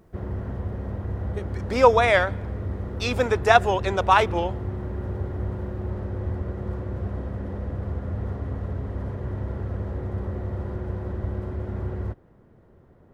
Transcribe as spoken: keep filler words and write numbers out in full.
Be aware, even the devil in the Bible